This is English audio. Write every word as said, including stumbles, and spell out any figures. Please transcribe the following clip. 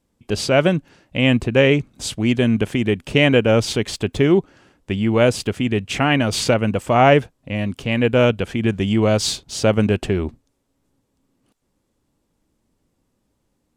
to seven. And today, Sweden defeated Canada six to two. The U S defeated China seven to five, and Canada defeated the U S seven to two.